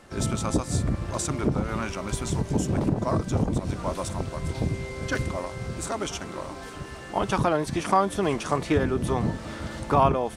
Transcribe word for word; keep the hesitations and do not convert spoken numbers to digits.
Այսպես ասած, ասեմ դե տեղերն ջան, այսպես որ խոսում եք, կարա ձեր խոսանցիկ պատասխան տալ։ Չեք կարա, իսկապես չեն կարա։ Անչախալան, իսկ իշխանությունը ինչ խնդիր է լուծում գալով,